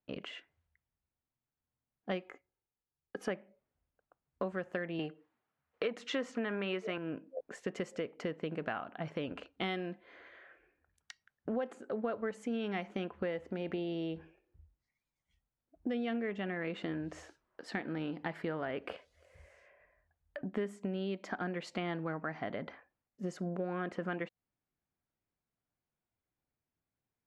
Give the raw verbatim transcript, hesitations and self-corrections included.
age. Like, it's like over thirty. It's just an amazing statistic to think about, I think. And what's what we're seeing, I think, with maybe the younger generations, certainly, I feel like this need to understand where we're headed, this want of understanding